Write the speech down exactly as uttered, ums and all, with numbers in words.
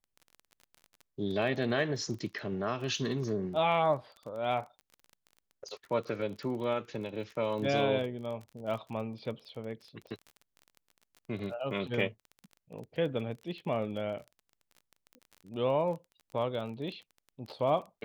Leider nein, es sind die Kanarischen Inseln. Ah, ja. Also Fuerteventura, Teneriffa und Ja, so. ja, genau. Ach man, ich hab's verwechselt. Mhm, Ja, okay. okay. Okay, dann hätte ich mal eine, ja, Frage an dich. Und zwar,